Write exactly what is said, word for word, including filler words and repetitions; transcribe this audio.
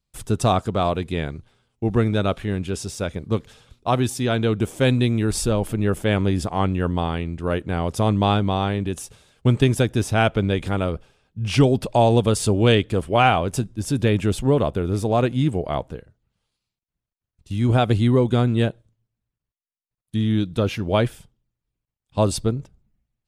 to talk about again. We'll bring that up here in just a second. Look, obviously, I know defending yourself and your family's on your mind right now. It's on my mind. It's when things like this happen, they kind of jolt all of us awake of, wow, it's a it's a dangerous world out there. There's a lot of evil out there. Do you have a hero gun yet? Do you? Does your wife, husband,